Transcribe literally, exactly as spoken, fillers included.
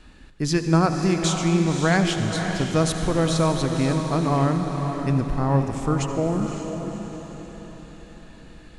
Is it not the extreme of rashness to thus put ourselves again unarmed in the power of the firstborn?